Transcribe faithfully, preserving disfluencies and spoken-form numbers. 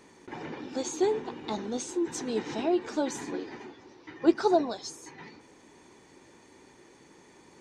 Listen and listen to me very closely. We call them lifts.